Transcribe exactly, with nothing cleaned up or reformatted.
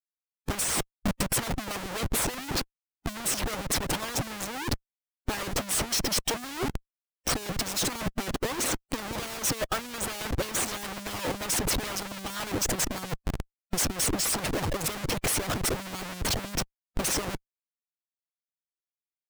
dass die Zeiten dann jetzt sind, mäßig über die zweitausender sind, weil das richtig dumme, so dieses Standardbild ist, der wieder so angesagt ist, ja genau, und das jetzt wieder so normal ist, dass man, das ist zum Beispiel auch Ozempic, ist ja auch jetzt irgendwann ein Trend, dass so